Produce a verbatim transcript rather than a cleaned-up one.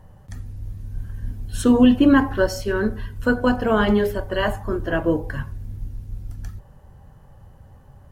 Su última actuación fue cuatro años atrás contra Boca.